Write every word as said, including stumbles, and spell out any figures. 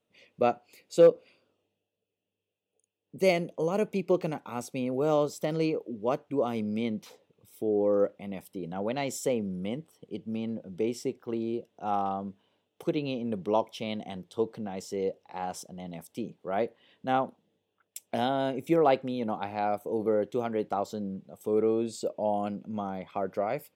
But so then a lot of people gonna ask me, well, Stanley, what do I mint for N F T? Now, when I say mint, it means basically um, putting it in the blockchain and tokenize it as an N F T, right? Now, uh, if you're like me, you know, I have over two hundred thousand photos on my hard drive.